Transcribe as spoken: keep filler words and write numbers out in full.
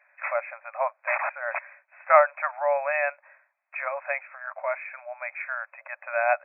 Questions at home. Thanks, sir. Starting to roll in. Joe, thanks for your question. We'll make sure to get to that.